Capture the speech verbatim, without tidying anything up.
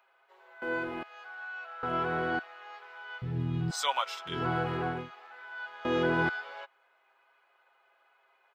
So much to do.